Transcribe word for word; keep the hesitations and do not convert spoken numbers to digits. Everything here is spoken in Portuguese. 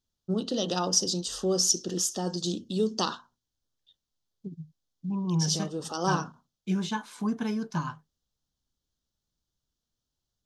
Muito legal se a gente fosse para o estado de Utah. Menina, Você já você ouviu falar? eu já fui para Utah.